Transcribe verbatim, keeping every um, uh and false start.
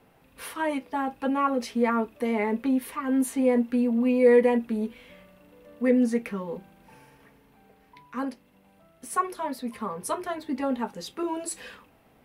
fight that banality out there and be fancy and be weird and be whimsical. And sometimes we can't. Sometimes we don't have the spoons,